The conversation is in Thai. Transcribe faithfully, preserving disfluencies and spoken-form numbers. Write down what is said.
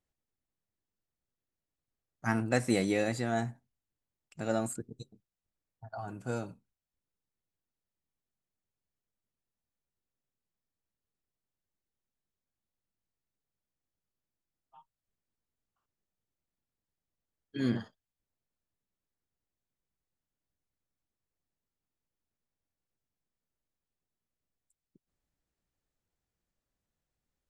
ตังค์ก็เสียเยอะใช่ไหมแล้วก็ต้องซื้อแอดออนเพิ่มอืม